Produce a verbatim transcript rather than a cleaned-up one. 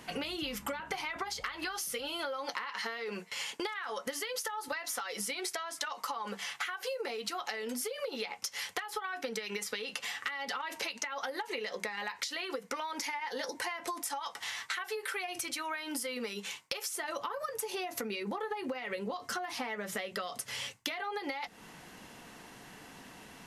Like me, you've grabbed the hairbrush and you're singing along at home. Now, the Zoomstars website, zoom stars dot com, have you made your own Zoomie yet? That's what I've been doing this week, and I've picked out a lovely little girl actually, with blonde hair, little purple top. Have you created your own Zoomie? If so, I want to hear from you. What are they wearing? What colour hair have they got? Get on the net.